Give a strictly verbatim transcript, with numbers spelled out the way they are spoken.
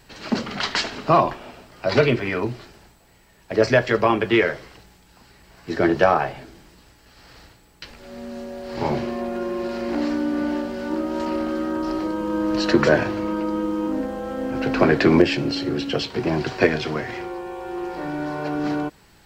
Oh, I was looking for you. I just left your bombardier. He's going to die. Oh. It's too bad. After twenty-two missions, he was just beginning to pay his way.